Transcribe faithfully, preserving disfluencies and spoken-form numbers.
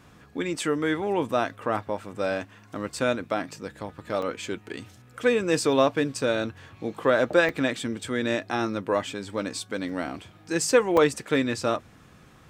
We need to remove all of that crap off of there and return it back to the copper colour it should be. Cleaning this all up in turn will create a better connection between it and the brushes when it's spinning round. There's several ways to clean this up.